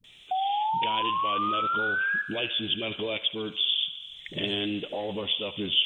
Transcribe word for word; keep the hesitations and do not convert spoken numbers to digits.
guided by medical, licensed medical experts, and all of our stuff is